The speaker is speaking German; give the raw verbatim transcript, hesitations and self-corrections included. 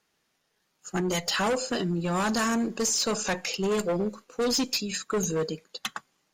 Von der Taufe im Jordan bis zur Verklärung positiv gewürdigt.